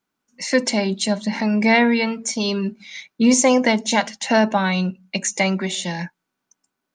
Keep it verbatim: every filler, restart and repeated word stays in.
Footage of the Hungarian team using the jet turbine extinguisher.